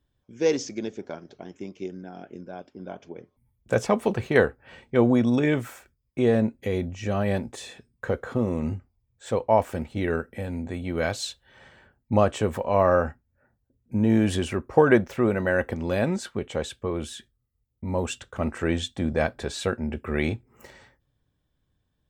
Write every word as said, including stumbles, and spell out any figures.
very significant, I think, in uh, in that in that way. That's helpful to hear. You know, we live in a giant cocoon so often here in the U S. Much of our news is reported through an American lens, which I suppose most countries do that to a certain degree.